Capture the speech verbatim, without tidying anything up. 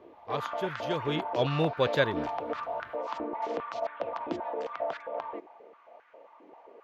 ଆଶ୍ଚର୍ଯ୍ୟ ହୋଇ ଅମ୍ମୁ ପଚାରିଲା